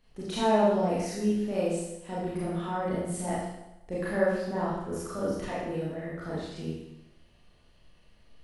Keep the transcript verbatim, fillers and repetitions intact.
The childlike sweet face had become hard and set. The curved mouth was closed tightly over her clenched teeth.